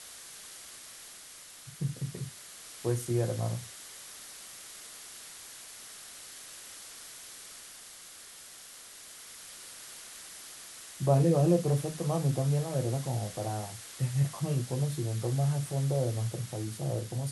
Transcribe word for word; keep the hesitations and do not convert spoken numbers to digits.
Pues sí, hermano. Vale, vale, perfecto, mami. También la verdad, como para tener como el conocimiento más a fondo de nuestros países, a ver cómo